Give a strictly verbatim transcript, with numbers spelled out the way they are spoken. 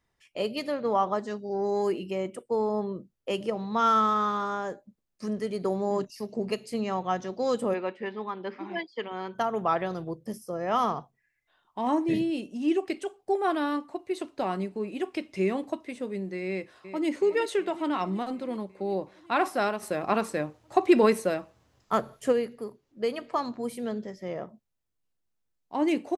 애기들도 와가지고 이게 조금 애기 엄마 분들이 너무 음. 주 고객층이어가지고 저희가 죄송한데 아, 흡연실은 따로 마련을 못했어요. 아니, 이렇게 조그만한 커피숍도 아니고, 이렇게 대형 커피숍인데, 아니, 흡연실도 하나 안 만들어 놓고, 알았어요, 알았어요, 알았어요. 커피 뭐 있어요? 아, 저희 그 메뉴판 보시면 되세요. 아니,